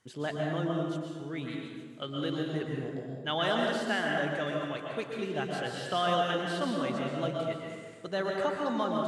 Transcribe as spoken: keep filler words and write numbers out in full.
Just let moments breathe a little bit more. Now, I understand they're going quite quickly, that's their style, and in some ways I like it. But there are a couple of moments